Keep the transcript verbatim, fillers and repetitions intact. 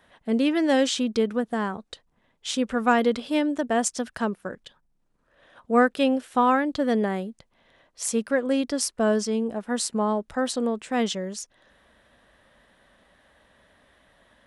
and even though she did without, she provided him the best of comfort, working far into the night, secretly disposing of her small personal treasures